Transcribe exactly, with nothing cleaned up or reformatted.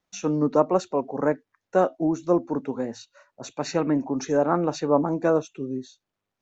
són notables pel correcte ús del portuguès, especialment considerant la seva manca d'estudis.